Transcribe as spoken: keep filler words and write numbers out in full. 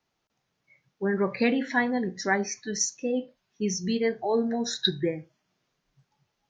When Rocketti finally tries to escape, he is beaten almost to death.